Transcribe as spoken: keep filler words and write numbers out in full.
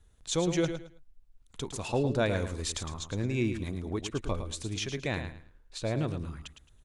Soldier took the whole day over this task, and in the evening the witch proposed that he should again stay another night,